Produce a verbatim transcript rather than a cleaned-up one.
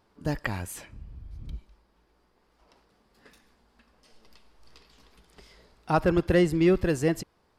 da casa. A termo três mil trezentos